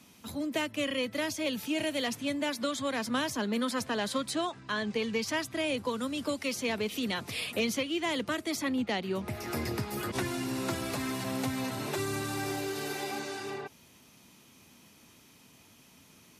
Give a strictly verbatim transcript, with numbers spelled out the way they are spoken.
Junta que retrase el cierre de las tiendas dos horas más, al menos hasta las ocho, ante el desastre económico que se avecina. Enseguida, el parte sanitario.